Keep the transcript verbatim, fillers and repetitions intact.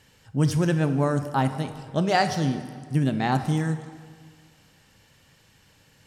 which would have been worth, I think, let me actually do the math here.